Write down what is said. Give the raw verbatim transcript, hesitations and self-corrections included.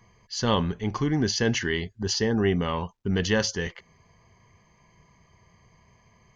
Some, including the Century, the San Remo, the Majestic,